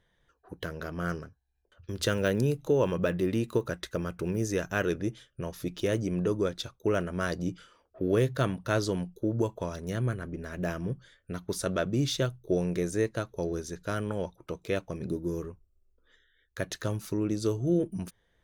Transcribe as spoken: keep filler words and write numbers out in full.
hutangamana. Mchanganyiko wa mabadiliko katika matumizi ya ardhi na ufikiaji mdogo wa chakula na maji huweka mkazo mkubwa kwa wanyama na binadamu na kusababisha kuongezeka kwa uwezekano wa kutokea kwa migogoro. Katika mfululizo huu